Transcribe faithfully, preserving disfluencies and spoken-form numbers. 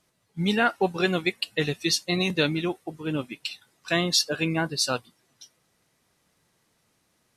Milan Obrenović est le fils aîné de Milo Obrenović, prince régnant de Serbie.